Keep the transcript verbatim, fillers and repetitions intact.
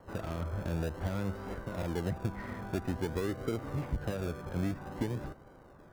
uh, and the parents are living, which is a very filthy toilet, and these kids